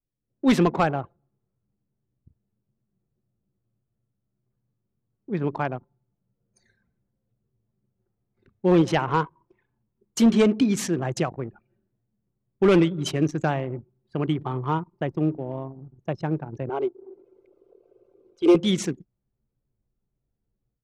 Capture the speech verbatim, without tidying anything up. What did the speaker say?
为什么快乐？为什么快乐？我问一下哈，今天第一次来教会的，无论你以前是在什么地方哈，在中国、在香港、在哪里，今天第一次